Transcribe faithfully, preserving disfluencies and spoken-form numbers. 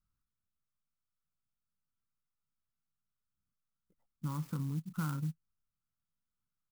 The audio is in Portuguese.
Nossa, muito caro.